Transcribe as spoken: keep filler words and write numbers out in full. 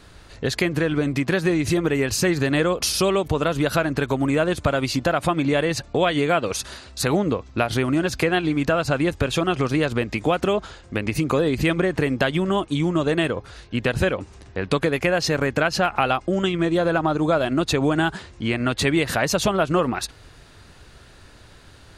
Es que entre el veintitrés de diciembre y el seis de enero solo podrás viajar entre comunidades para visitar a familiares o allegados. Segundo, las reuniones quedan limitadas a diez personas los días veinticuatro, veinticinco de diciembre, treinta y uno y uno de enero. Y tercero, el toque de queda se retrasa a la una y media de la madrugada en Nochebuena y en Nochevieja. Esas son las normas.